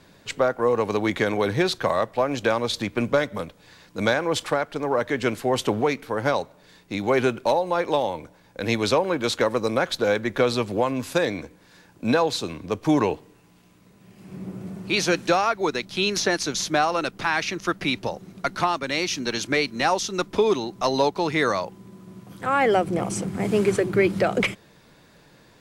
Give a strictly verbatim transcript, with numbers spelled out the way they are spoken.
Back road over the weekend when his car plunged down a steep embankment. The man was trapped in the wreckage and forced to wait for help. He waited all night long, and he was only discovered the next day because of one thing: Nelson, the poodle. He's a dog with a keen sense of smell and a passion for people, a combination that has made Nelson the poodle a local hero. I love Nelson. I think he's a great dog.